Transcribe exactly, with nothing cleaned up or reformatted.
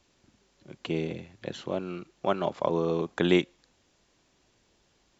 okay there's one one of our colleague